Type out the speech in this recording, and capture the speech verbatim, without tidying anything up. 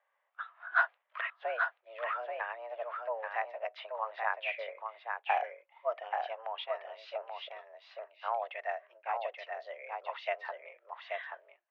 所以你如何拿捏这个度，在这个情况下去呃获得一些陌生人的信任，然后我觉得应该就仅止于某些层面，某些层面。